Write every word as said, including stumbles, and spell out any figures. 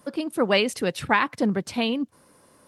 Looking for ways to attract and retain